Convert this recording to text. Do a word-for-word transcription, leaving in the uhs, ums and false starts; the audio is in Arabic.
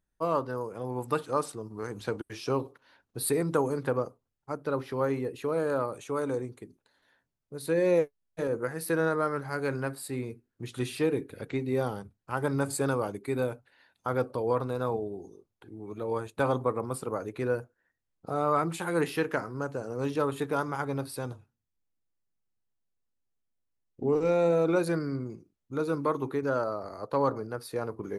اه ده انا ما بفضاش اصلا بسبب الشغل. بس امتى وامتى بقى؟ حتى لو شويه شويه شويه قليلين كده. بس ايه، بحس ان انا بعمل حاجه لنفسي مش للشرك اكيد، يعني حاجه لنفسي انا بعد كده، حاجه تطورني انا و... ولو هشتغل بره مصر بعد كده. آه ما بعملش حاجه للشركه عامه، انا ماليش دعوه بالشركه، اهم حاجه نفسي انا. ولازم لازم برضو كده اطور من نفسي يعني كل